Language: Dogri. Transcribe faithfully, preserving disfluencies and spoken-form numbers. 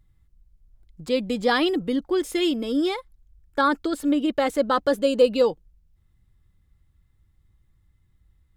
जे डिजाइन बिलकुल स्हेई नेईं ऐ, तां तुस मिगी पैसे बापस देई देगेओ।